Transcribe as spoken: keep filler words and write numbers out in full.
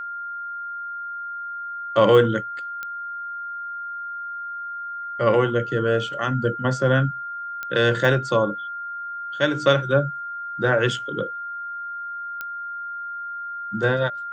اقول لك اقول لك يا باشا، عندك مثلا آه، خالد صالح. خالد صالح ده ده عشق بقى. ده